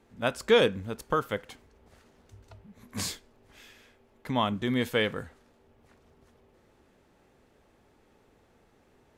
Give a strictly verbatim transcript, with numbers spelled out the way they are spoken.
That's good. That's perfect. Come on, do me a favor.